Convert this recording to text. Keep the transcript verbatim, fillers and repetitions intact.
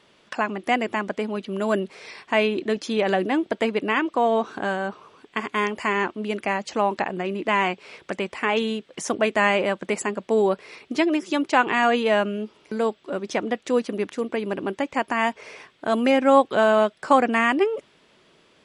ខ្លាំងមែនទែននៅតាមប្រទេសមួយចំនួនហើយដូចជាឥឡូវហ្នឹងប្រទេសវៀតណាមក៏អឺអះអាងថាមានការឆ្លងករណីនេះដែរប្រទេសថៃសូម្បីតែប្រទេសសិង្ហបុរីអញ្ចឹងនេះខ្ញុំចង់ឲ្យលោកវិជ្ជបណ្ឌិតជួយជម្រាបជូនប្រិយមិត្តបន្តិចថាតើមេរោគកូវីដ ហ្នឹង